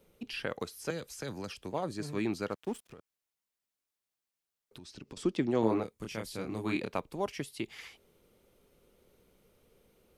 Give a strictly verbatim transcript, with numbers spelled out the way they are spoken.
Ніцше ось це все влаштував зі своїм Заратустрою. По суті, в нього почався новий етап творчості.